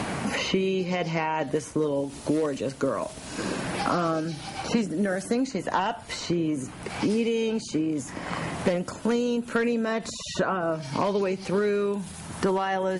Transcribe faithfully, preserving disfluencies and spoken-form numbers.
she had had this little gorgeous girl. Um, she's nursing, she's up, she's eating, she's been clean pretty much uh, all the way through. Delilah